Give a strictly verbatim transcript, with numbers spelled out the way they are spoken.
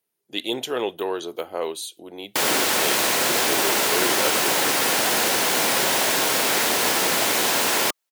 The internal doors of the house would need to be replaced because they were very outdated.